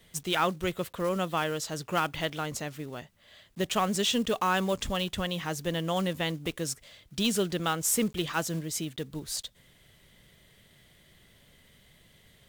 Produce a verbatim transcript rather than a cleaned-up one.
The outbreak of coronavirus has grabbed headlines everywhere. The transition to I M O twenty twenty has been a non-event because diesel demand simply hasn't received a boost.